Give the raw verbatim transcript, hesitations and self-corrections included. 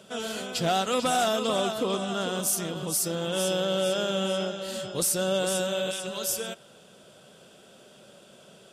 کربلا کن نصیب حسین حسین حسین